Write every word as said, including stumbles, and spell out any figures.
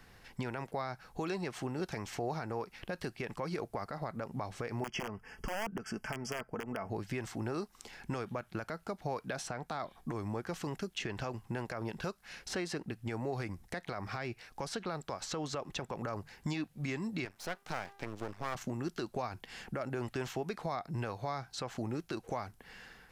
Nhiều năm qua, Hội Liên hiệp Phụ nữ thành phố Hà Nội đã thực hiện có hiệu quả các hoạt động bảo vệ môi trường, thu hút được sự tham gia của đông đảo hội viên phụ nữ. Nổi bật là các cấp hội đã sáng tạo, đổi mới các phương thức truyền thông, nâng cao nhận thức, xây dựng được nhiều mô hình, cách làm hay, có sức lan tỏa sâu rộng trong cộng đồng như biến điểm rác thải thành vườn hoa phụ nữ tự quản, đoạn đường tuyến phố Bích Họa nở hoa do phụ nữ tự quản.